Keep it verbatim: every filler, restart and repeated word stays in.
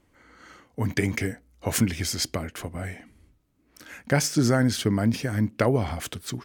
und denke, hoffentlich ist es bald vorbei. Gast zu sein ist für manche ein dauerhafter Zustand.